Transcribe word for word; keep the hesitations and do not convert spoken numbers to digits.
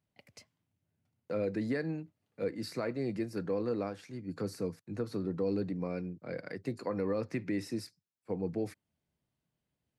Uh, the yen uh, is sliding against the dollar largely because of, in terms of the dollar demand, I, I think on a relative basis, from a both